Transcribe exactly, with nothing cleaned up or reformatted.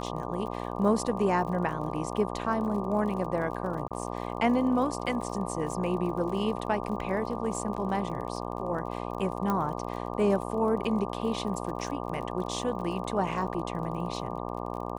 Unfortunately, most of the abnormalities give timely warning of their occurrence, and in most instances may be relieved by comparatively simple measures, or, if not, they afford indications for treatment which should lead to a happy termination.